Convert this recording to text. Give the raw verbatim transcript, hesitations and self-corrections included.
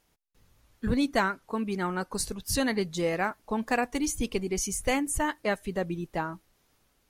L'unità combina una costruzione leggera con caratteristiche di resistenza e affidabilità.